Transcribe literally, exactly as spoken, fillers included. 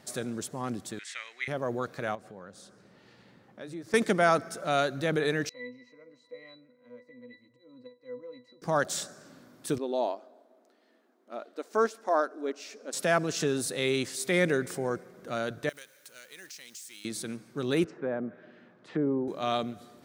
and responded to. So we have our work cut out for us. As you think about uh, debit interchange, you should understand, and I think many of you do, that there are really two parts to the law. Uh, the first part, which establishes a standard for uh, debit uh, interchange fees and relates them to um,